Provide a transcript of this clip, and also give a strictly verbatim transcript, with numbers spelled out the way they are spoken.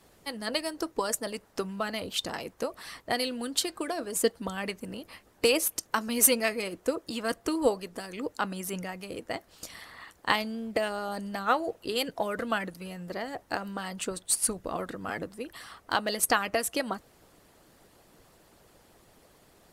ನನಗಂತೂ ಪರ್ಸ್ನಲಿ ತುಂಬಾ ಇಷ್ಟ ಆಯಿತು. ನಾನಿಲ್ಲಿ ಮುಂಚೆ ಕೂಡ ವಿಸಿಟ್ ಮಾಡಿದ್ದೀನಿ. ಟೇಸ್ಟ್ ಅಮೇಝಿಂಗ್ ಆಗೇ ಇತ್ತು. ಇವತ್ತು ಹೋಗಿದ್ದಾಗಲೂ ಅಮೇಝಿಂಗ್ ಆಗೇ ಇದೆ. ಆ್ಯಂಡ್ ನಾವು ಏನು ಆರ್ಡ್ರ್ ಮಾಡಿದ್ವಿ ಅಂದರೆ ಮ್ಯಾಂಚೋ ಸೂಪ್ ಆರ್ಡ್ರ್ ಮಾಡಿದ್ವಿ. ಆಮೇಲೆ ಸ್ಟಾರ್ಟರ್ಸ್ಗೆ ಮತ್ತೆ